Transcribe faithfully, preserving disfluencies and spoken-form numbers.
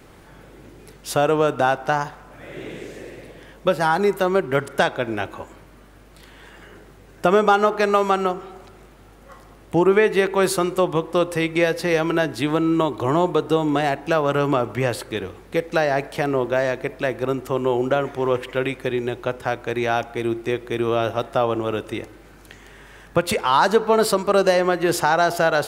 સર્વદાતા, બસ આની તમે દઢતા કરી નાખો. તમે માનો કે ન માનો, પૂર્વે જે કોઈ સંતો ભક્તો થઈ ગયા છે એમના જીવનનો ઘણો બધો મેં આટલા વર્ષમાં અભ્યાસ કર્યો. કેટલાય આખ્યાનો ગાયા, કેટલાય ગ્રંથોનો ઊંડાણપૂર્વક સ્ટડી કરીને કથા કરી, આ કર્યું તે કર્યું. આ સત્તાવન વર્ષ થયા. પછી આજ પણ સંપ્રદાયમાં જે સારા સારા